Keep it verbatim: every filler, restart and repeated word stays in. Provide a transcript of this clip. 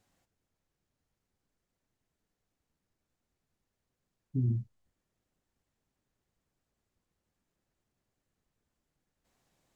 হুম।